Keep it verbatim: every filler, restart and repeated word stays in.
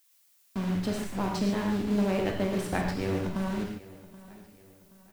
Um, just watching them and the way that they respect you. Um,